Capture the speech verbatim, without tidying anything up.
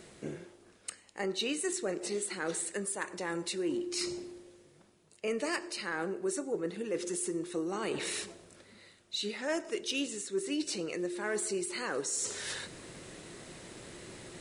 And Jesus went to his house and sat down to eat. In that town was a woman who lived a sinful life. She heard that Jesus was eating in the Pharisee's house.